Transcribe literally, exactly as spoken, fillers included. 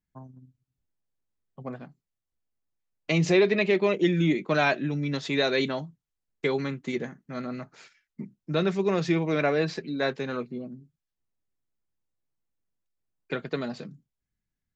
Um, voy a poner acá. ¿En serio tiene que ver con, il- con la luminosidad? Ahí no. Que es mentira. No, no, no. ¿Dónde fue conocido por primera vez la tecnología? Creo que te me la sé.